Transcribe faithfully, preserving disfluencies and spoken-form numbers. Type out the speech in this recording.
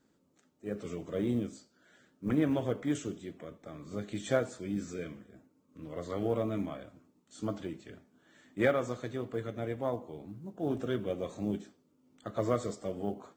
Я теж українець. Мені много пишуть, типа, там, захищати свої землі. Ну, розговору немає. Смотрите. Я раз захотел поехать на рыбалку, ну, полить рыбы, отдохнуть. Оказался ставок